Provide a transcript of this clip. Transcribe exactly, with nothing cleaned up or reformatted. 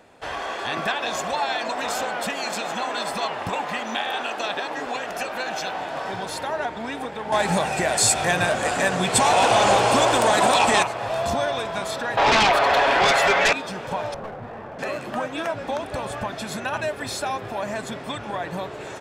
And that is why Luis Ortiz is known as the bogeyman of the heavyweight division. It will start, I believe, with the right hook, yes. And uh, and we talked about how good the right hook is. Clearly, the straight was the major punch. When you have both those punches, and not every southpaw has a good right hook,